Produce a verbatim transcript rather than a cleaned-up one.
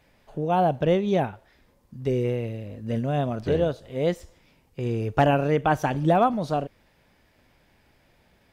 jugada previa de, del nueve de Morteros sí. es eh, para repasar. Y la vamos a